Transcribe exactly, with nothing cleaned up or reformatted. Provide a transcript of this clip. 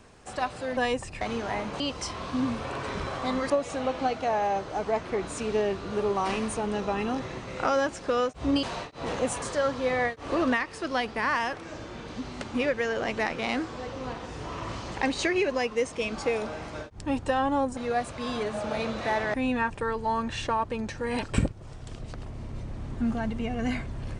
Stuff are nice anyway. Neat. Mm. And we're supposed to look like a, a record. See the little lines on the vinyl? Oh, that's cool. Neat. It's still here. Ooh, Max would like that. He would really like that game. Like what? I'm sure he would like this game too. McDonald's U S B is way better. Cream after a long shopping trip. I'm glad to be out of there.